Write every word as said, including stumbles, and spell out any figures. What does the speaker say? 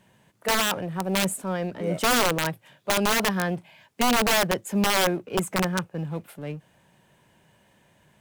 go out and have a nice time and yeah. enjoy your life. But on the other hand, being aware that tomorrow is going to happen, hopefully.